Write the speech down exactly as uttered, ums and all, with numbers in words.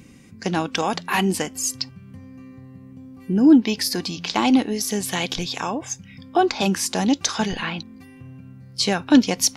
genau dort ansetzt. Nun biegst du die kleine Öse seitlich auf und hängst deine Troddel ein. Tja, und jetzt